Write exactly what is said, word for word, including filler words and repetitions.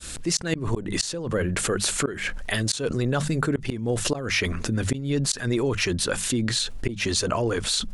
This neighbourhood is celebrated for its fruit, and certainly nothing could appear more flourishing than the vineyards and the orchards of figs, peaches and olives.